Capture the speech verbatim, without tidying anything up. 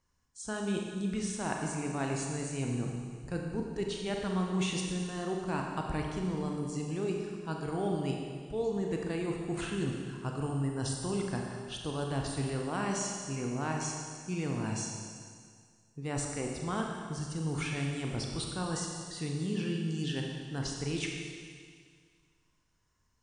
Сами небеса изливались на землю, как будто чья-то могущественная рука опрокинула над землей огромный, полный до краев кувшин, огромный настолько, что вода все лилась, лилась и лилась. Вязкая тьма, затянувшая небо, спускалась все ниже и ниже навстречу